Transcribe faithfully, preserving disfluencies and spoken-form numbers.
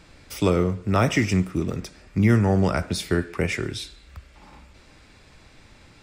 flow nitrogen coolant near normal atmospheric pressures.